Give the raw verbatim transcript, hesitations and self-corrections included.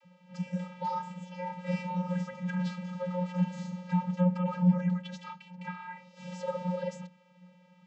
We were just talking, guys.